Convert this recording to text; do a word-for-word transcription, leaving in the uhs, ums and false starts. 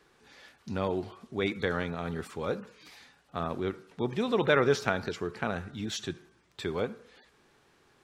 no weight bearing on your foot. Uh, we'll, we'll do a little better this time because we're kind of used to, to it.